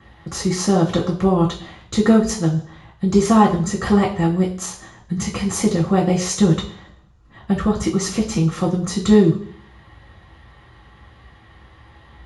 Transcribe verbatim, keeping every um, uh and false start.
who served at the board to go to them and desire them to collect their wits and to consider where they stood and what it was fitting for them to do.